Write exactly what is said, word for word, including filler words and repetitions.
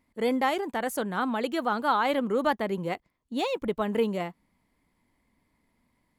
ரெண்டாயிரம் தர சொன்னா மளிகை வாங்க ஆயிரம் ரூபா தர்றீங்க, ஏன் இப்படி பண்றீங்க?